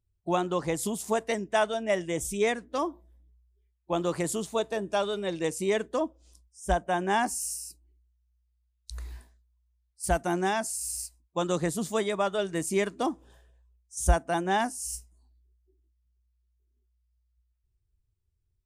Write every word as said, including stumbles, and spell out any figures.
cuando Jesús fue tentado en el desierto, cuando Jesús fue tentado en el desierto, Satanás, Satanás, cuando Jesús fue llevado al desierto, Satanás